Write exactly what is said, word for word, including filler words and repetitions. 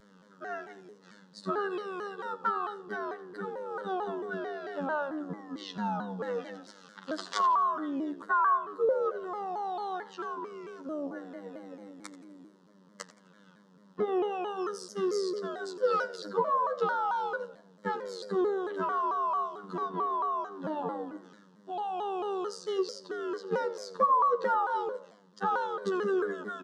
Studying about that good old way I do shall wait. The story crown, good Lord, show me the way. Oh, sisters, let's go down. Let's go down, come on down. Oh, sisters, let's go down, down to the river.